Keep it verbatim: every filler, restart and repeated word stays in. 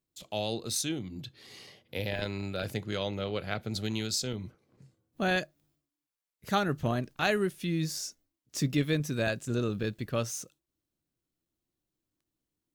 all assumed. And I think we all know what happens when you assume. Well, counterpoint, I refuse to give into that a little bit because